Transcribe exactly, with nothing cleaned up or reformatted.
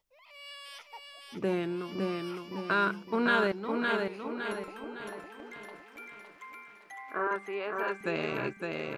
De no, de no, de ah, una ah, de no, una de no, una de no, una de no. Ah, sí, esa es de, es de